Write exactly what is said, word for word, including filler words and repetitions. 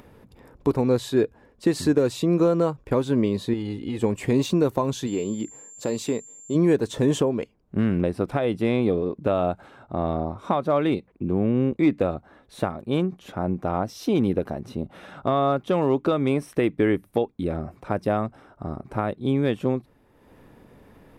不同的是，这次的新歌呢，朴志敏是以一种全新的方式演绎，展现音乐的成熟美。嗯，没错，他已经有的呃号召力、浓郁的嗓音，传达细腻的感情。呃，正如歌名 Stay Beautiful 一样，他将啊、呃，他音乐中